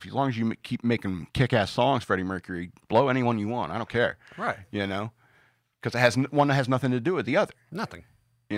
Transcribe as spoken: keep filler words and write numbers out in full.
as long as you keep making kick-ass songs, Freddie Mercury, blow anyone you want. I don't care. Right. You know, because it has one that has nothing to do with the other. Nothing.